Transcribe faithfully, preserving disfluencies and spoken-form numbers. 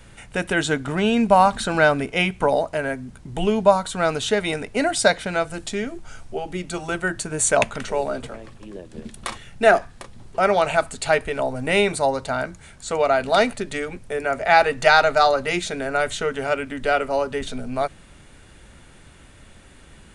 that there's a green box around the April and a blue box around the Chevy, and the intersection of the two will be delivered to the cell Control Enter. Now, I don't want to have to type in all the names all the time. So what I'd like to do, and I've added data validation, and I've showed you how to do data validation in